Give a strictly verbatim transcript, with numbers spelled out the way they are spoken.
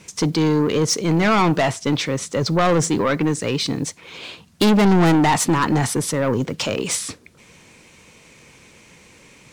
to do is in their own best interest as well as the organization's, even when that's not necessarily the case.